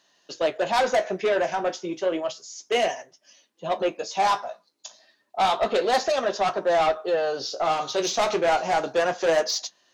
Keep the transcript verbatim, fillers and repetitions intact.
It's like, but how does that compare to how much the utility wants to spend to help make this happen? Um, okay, last thing I'm going to talk about is, um, so I just talked about how the benefits